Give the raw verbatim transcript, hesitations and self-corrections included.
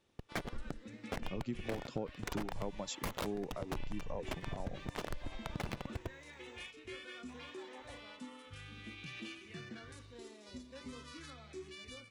I'll give more thought into how much info I will give out from now on.